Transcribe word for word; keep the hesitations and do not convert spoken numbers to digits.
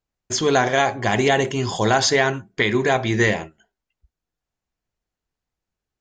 Venezuelarra gariarekin jolasean, perura bidean.